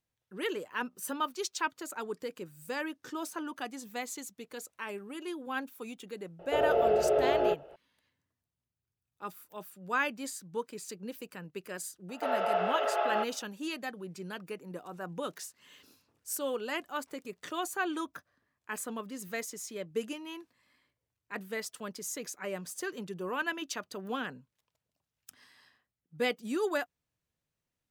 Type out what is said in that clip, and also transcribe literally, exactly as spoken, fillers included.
really, um, some of these chapters, I will take a very closer look at these verses because I really want for you to get a better understanding of, of why this book is significant, because we're going to get more explanation here that we did not get in the other books. So let us take a closer look at some of these verses here, beginning at verse twenty-six. I am still in Deuteronomy chapter one. But you were